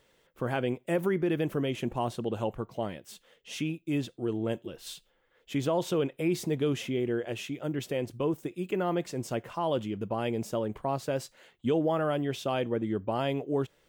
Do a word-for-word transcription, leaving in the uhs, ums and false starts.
for having every bit of information possible to help her clients. She is relentless. She's also an ace negotiator as she understands both the economics and psychology of the buying and selling process. You'll want her on your side whether you're buying or